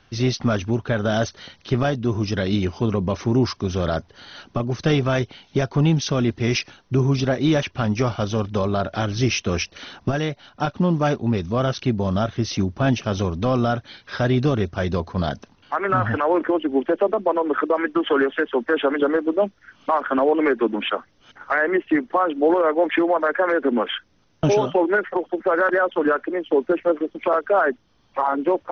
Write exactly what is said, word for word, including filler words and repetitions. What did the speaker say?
زیست مجبور کرده است که وی دو حجره‌ای خود را به فروش گذارد. با گفته وی یک و نیم سال پیش دو حجره‌ایش پنجاه هزار دلار ارزش داشت، ولی اکنون وی امیدوار است که با نرخ سی و پنج هزار دلار خریدار پیدا کند. همین نرخ نوایی که گفته تا با نام خدام دو سال یا سه سال پیش همینجا می بودم، نرخ نوایی نمیدادم شه. همین سی و پنج بالا یکم چی اومد کم میتونش. اون سال میفروختم اگر یک سال یک نیم سال پیش میفروختم شاید پنجاه